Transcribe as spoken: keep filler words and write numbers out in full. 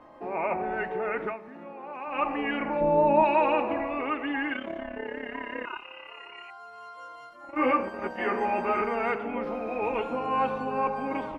Di Robert toujours à sa poursuite.